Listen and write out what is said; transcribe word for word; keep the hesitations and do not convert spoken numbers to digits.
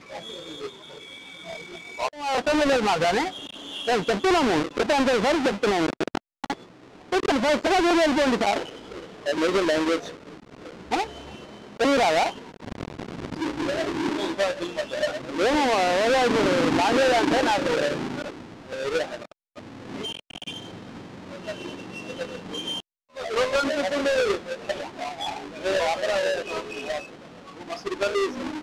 లేదు మాకని మేము చెప్తున్నాము, ప్రతి సార్ చెప్తున్నాము. వెళ్ళిపోండి సార్. లాంగ్వేజ్ తెలుగు రాదా? మేము లాంగ్వేజ్ అంటే నాకు మస్తు